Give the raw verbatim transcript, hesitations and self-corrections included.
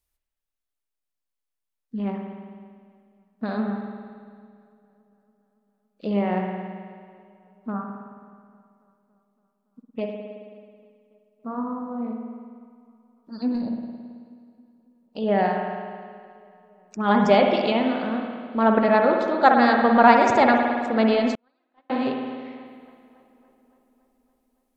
Heeh. Iya. Heeh. Oke. Oh, ya. Mhm mhm. Iya. Malah jadi ya, heeh. Malah beneran lucu karena pemerannya stand up comedian semua jadi